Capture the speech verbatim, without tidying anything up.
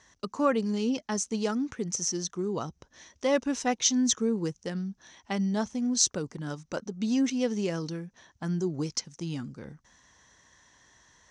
Accordingly, as the young princesses grew up, their perfections grew with them, and nothing was spoken of but the beauty of the elder and the wit of the younger.